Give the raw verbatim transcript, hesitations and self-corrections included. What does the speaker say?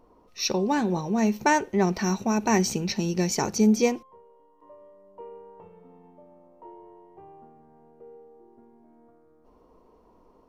手腕往外翻，让它花瓣形成一个小尖尖。